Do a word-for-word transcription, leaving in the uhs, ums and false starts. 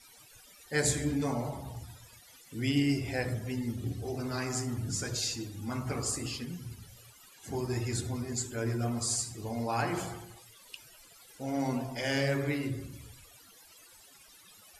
As you know, we have been organizing such mantra session for the His Holiness Dalai Lama's long life on every